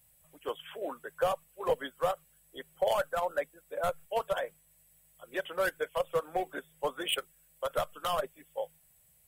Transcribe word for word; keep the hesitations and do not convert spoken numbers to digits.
which was full, the cup full of his wrath. He poured down like this the earth four times. I'm yet to know if the first one moved his position, but up to now I see four.